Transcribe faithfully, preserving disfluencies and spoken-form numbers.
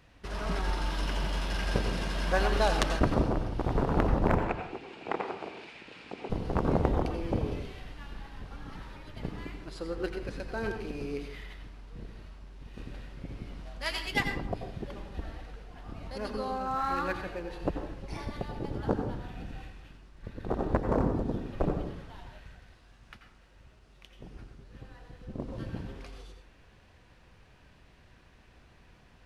Dalam dalam. Nasulod na kita sa tangki. Dali kita. Dali ko. Relax na pwede siya.